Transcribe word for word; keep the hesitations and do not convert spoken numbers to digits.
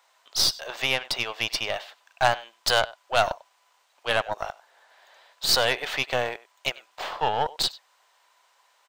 V M T or V T F, and uh, well, we don't want that. So if we go import,